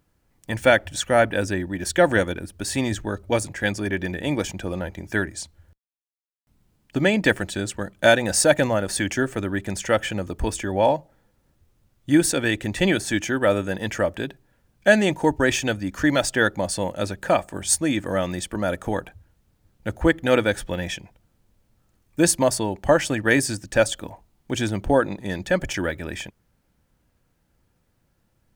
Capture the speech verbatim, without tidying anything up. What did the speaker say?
In fact, described as a rediscovery of it, as Bassini's work wasn't translated into English until the nineteen thirties. The main differences were adding a second line of suture for the reconstruction of the posterior wall, use of a continuous suture rather than interrupted, and the incorporation of the cremasteric muscle as a cuff or sleeve around the spermatic cord. A quick note of explanation. This muscle partially raises the testicle, which is important in temperature regulation.